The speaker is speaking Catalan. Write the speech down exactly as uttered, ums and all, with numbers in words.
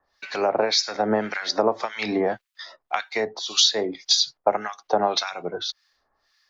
I que la resta de membres de la família, aquests ocells, pernocten als arbres.